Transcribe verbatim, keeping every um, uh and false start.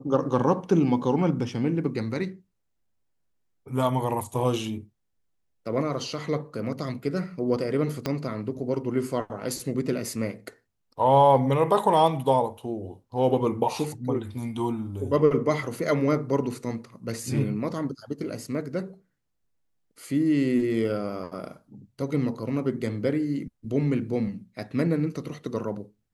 جر- جربت المكرونه البشاميل بالجمبري؟ لا، ما جربتهاش دي. طب انا ارشح لك مطعم كده، هو تقريبا في طنطا عندكم برضو ليه فرع اسمه بيت الاسماك. اه، ما انا باكل عنده ده على طول، هو باب البحر، شفت؟ هما الاتنين دول. وباب البحر، وفي امواج برضو في طنطا، بس مم. المطعم بتاع بيت الاسماك ده فيه آه، طاجن مكرونه بالجمبري بوم البوم، اتمنى ان انت تروح تجربه.